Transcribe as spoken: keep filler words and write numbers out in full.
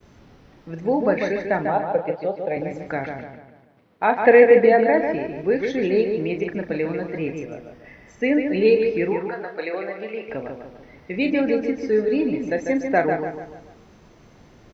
В двух больших томах по пятьсот страниц в каждом. Автор этой биографии – бывший лейб-медик Наполеона третьего, сын лейб-хирурга Наполеона Великого. Видел Летицию в Риме совсем старуху.